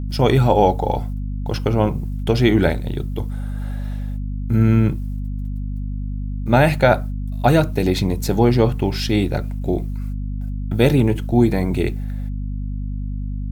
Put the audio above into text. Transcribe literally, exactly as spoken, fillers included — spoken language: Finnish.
se on ihan ok, koska se on tosi yleinen juttu. Mm, mä ehkä ajattelisin, että se voisi johtua siitä, kun veri nyt kuitenkin